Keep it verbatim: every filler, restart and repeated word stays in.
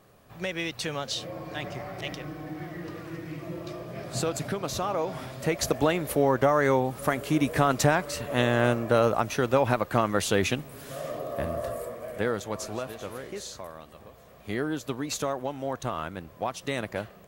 Maybe a bit too much. Thank you. Thank you. So Takuma Sato takes the blame for Dario Franchitti contact, and uh, I'm sure they'll have a conversation. And there is what's left of his car on the hook. Here is the restart one more time, and watch Danica.